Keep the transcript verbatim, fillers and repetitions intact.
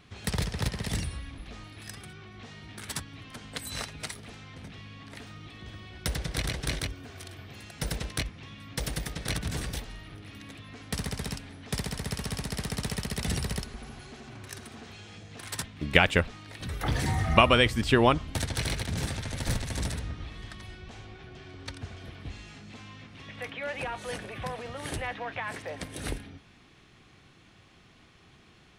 Gotcha. Bubba, thanks to the tier one. Secure the uplinks before we lose network access.